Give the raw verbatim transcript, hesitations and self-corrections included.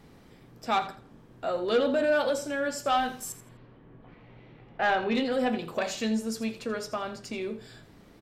talk a little bit about listener response. Um, we didn't really have any questions this week to respond to,